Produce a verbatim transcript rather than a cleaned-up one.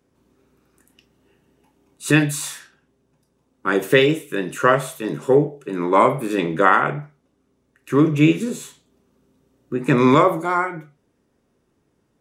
Since my faith and trust and hope and love is in God, through Jesus, we can love God